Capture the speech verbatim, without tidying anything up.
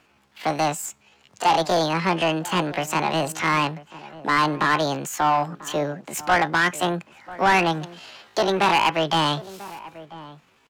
For this, dedicating one hundred ten percent of his time, mind, body, and soul to the sport of boxing, learning, getting better every day.